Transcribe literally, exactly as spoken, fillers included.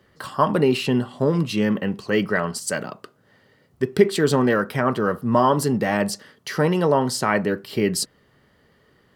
combination home gym and playground setup. The pictures on their account are of moms and dads training alongside their kids.